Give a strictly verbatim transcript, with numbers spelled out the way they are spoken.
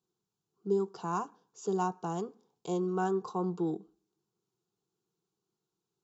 Milkha Sellapan and Mankombu